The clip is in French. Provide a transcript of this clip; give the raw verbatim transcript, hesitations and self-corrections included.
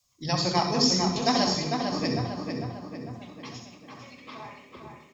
Il en sera aussi par la suite, par la suite, par la suite.